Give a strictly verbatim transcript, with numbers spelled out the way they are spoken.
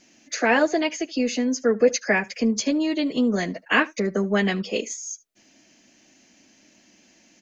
Trials and executions for witchcraft continued in England after the Wenham case.